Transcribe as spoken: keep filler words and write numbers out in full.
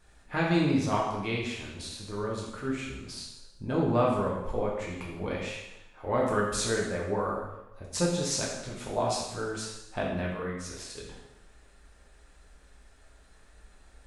Having these obligations to the Rosicrucians, no lover of poetry can wish, however absurd they were, that such a sect of philosophers had never existed.